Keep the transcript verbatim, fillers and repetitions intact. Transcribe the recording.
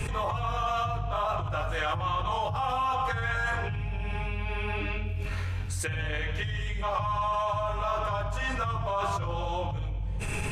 の旗立山の覇権関ヶ原勝ちな場所